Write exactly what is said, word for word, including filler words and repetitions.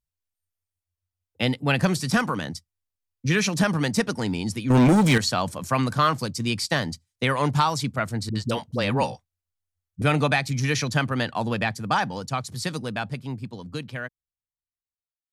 And when it comes to temperament, judicial temperament typically means that you remove yourself from the conflict to the extent that your own policy preferences don't play a role. If you want to go back to judicial temperament all the way back to the Bible, it talks specifically about picking people of good character.